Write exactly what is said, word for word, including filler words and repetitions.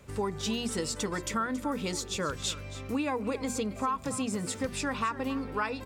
for Jesus to return for His church. We are witnessing prophecies in Scripture happening right